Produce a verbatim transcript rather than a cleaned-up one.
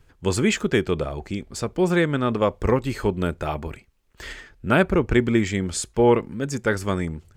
Vo zvyšku tejto dávky sa pozrieme na dva protichodné tábory. Najprv priblížim spor medzi tzv.